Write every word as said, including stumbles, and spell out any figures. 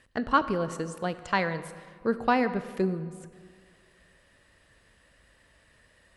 And populaces, like tyrants, require buffoons.